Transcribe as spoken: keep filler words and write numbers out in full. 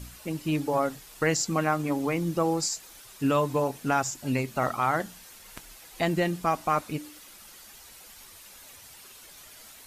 yung keyboard, press mo lang yung Windows logo plus letter R and then pop up it.